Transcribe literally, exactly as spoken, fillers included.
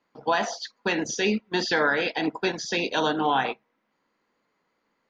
West Quincy, Missouri, and Quincy, Illinois.